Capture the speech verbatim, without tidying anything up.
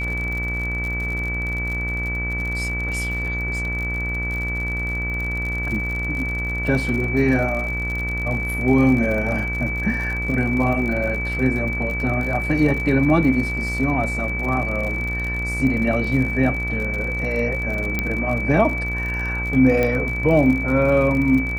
C'est pas si vert que ça. Ça se lever à un point euh, vraiment euh, très important. En fait, il y a tellement de discussions à savoir euh, si l'énergie verte euh, est euh, vraiment verte. Mais bon, euh,